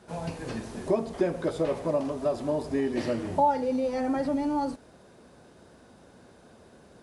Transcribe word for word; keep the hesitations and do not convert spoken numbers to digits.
Quanto tempo que a senhora ficou nas mãos deles ali? Olha, ele era mais ou menos umas